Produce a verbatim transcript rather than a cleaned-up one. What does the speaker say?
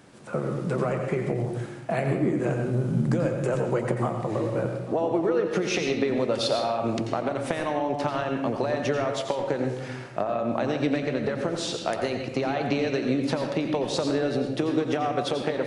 the, the right people angry, then good. That'll wake them up a little bit. Well, we really appreciate you being with us. Um, I've been a fan a long time. I'm glad you're outspoken. Um, I think you're making a difference. I think the idea that you tell people if somebody doesn't do a good job, it's okay to